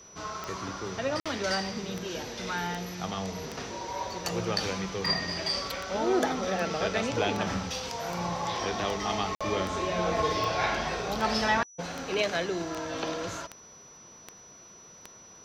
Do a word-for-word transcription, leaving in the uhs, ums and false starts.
kayak gitu. Tapi kamu nggak jualan Infinity ya? Cuman nggak mau. Aku jual jualan itu kan. Oh, nggak keren banget kan itu. Dari tahun mama gua. Oh, nggak menyeleweng. Ini yang halus.